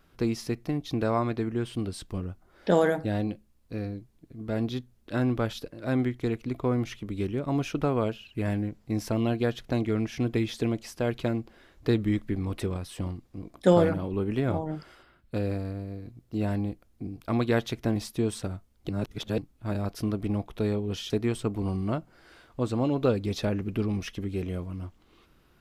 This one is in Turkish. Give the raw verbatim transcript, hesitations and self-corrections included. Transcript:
da hissettiğin için devam edebiliyorsun da spora. Doğru. Yani e, bence en başta en büyük gereklilik oymuş gibi geliyor. Ama şu da var. Yani insanlar gerçekten görünüşünü değiştirmek isterken de büyük bir motivasyon Doğru. kaynağı olabiliyor. Doğru. Ee, yani ama gerçekten istiyorsa, işte hayatında bir noktaya ulaşış ediyorsa bununla, o zaman o da geçerli bir durummuş gibi geliyor bana.